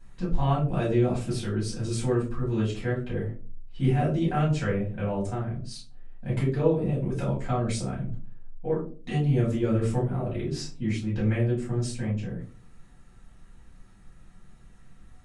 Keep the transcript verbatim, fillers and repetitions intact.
To pawn by the officers as a sort of privileged character, he had the entree at all times, and could go in without countersign, or any of the other formalities usually demanded from a stranger.